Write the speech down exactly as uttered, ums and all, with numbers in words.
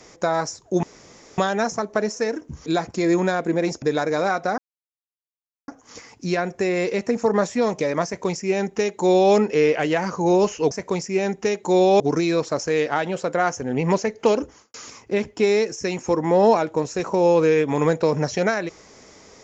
conductas humanas, al parecer, las que de una primera de larga data. Y ante esta información, que además es coincidente con eh, hallazgos o es coincidente con ocurridos hace años atrás en el mismo sector, es que se informó al Consejo de Monumentos Nacionales